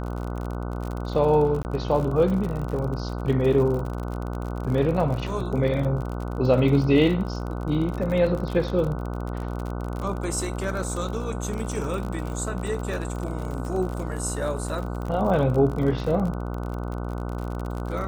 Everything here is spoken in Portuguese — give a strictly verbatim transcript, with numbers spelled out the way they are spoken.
Só o pessoal do rugby, né? Então eles primeiro. Primeiro não, mas tipo, comeram os amigos deles e também as outras pessoas. Eu pensei que era só do time de rugby, não sabia que era tipo um voo comercial, sabe? Não, era um voo comercial.